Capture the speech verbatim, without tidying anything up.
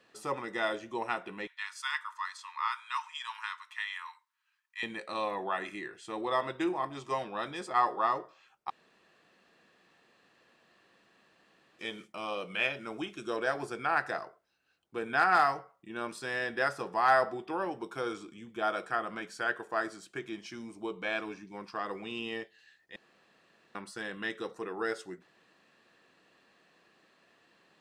some of the guys, you're going to have to make that sacrifice. So I know he don't have a K O in the, uh, right here. So what I'm going to do, I'm just going to run this out route. In uh, Madden a week ago, that was a knockout. But now, you know what I'm saying, that's a viable throw because you got to kind of make sacrifices, pick and choose what battles you're going to try to win. And, you know what I'm saying, make up for the rest with